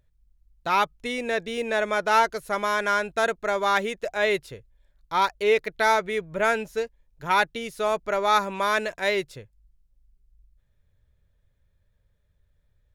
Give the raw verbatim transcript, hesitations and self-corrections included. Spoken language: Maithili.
ताप्ती नदी नर्मदाक समानान्तर प्रवाहित अछि आ एक टा विभ्रंश घाटीसँ प्रवाहमान अछि।